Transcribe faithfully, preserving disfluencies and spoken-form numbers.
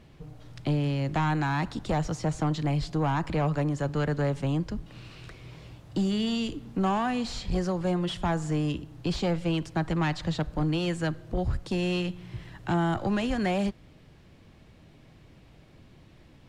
é, da ANAC, que é a Associação de Nerds do Acre, a organizadora do evento. E nós resolvemos fazer este evento na temática japonesa porque uh, o meio nerd